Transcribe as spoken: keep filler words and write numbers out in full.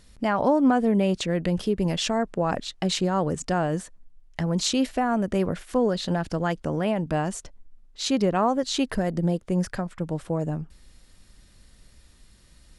Now, Old Mother Nature had been keeping a sharp watch, as she always does, and when she found that they were foolish enough to like the land best, she did all that she could to make things comfortable for them.